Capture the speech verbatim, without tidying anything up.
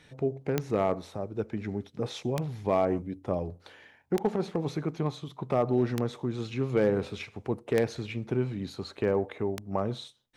um pouco pesado, sabe? Depende muito da sua vibe e tal. Eu confesso pra você que eu tenho escutado hoje mais coisas diversas, tipo podcasts de entrevistas, que é o que eu mais